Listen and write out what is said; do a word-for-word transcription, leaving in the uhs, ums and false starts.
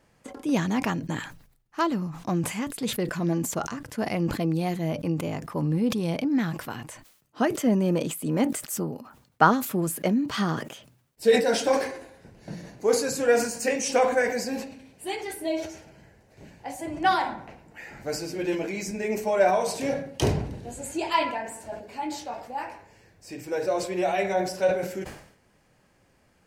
Diana Gantner. Hallo und herzlich willkommen zur aktuellen Premiere in der Komödie im Marquardt. Heute nehme ich Sie mit zu Barfuß im Park. Zehnter Stock? Wusstest du, dass es zehn Stockwerke sind? Sind es nicht. Es sind neun. Was ist mit dem Riesending vor der Haustür? Das ist die Eingangstreppe, kein Stockwerk. Sieht vielleicht aus wie eine Eingangstreppe für...